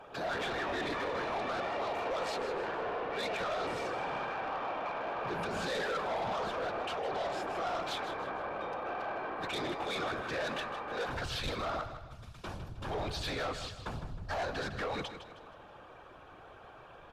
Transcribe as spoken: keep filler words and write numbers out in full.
It's actually really going all that well for us, because the Vizier Al-Mazraq told us that the King and Queen are dead, that Cassima won't see us, and is going to